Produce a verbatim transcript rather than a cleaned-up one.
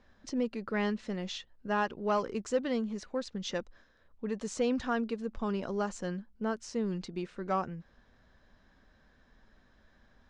to make a grand finish that, while exhibiting his horsemanship, would at the same time give the pony a lesson not soon to be forgotten.